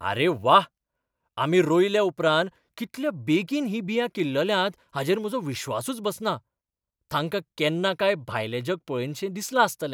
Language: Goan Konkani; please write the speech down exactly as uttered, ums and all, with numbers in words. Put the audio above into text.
आरे व्वा! आमी रोयल्या उपरांत कितल्या बेगीन हीं बियां किल्लल्यांत हाचेर म्हजो विश्वासूच बसना. तांकां केन्ना काय भायलें जग पळयनशें दिसलां आसतलें.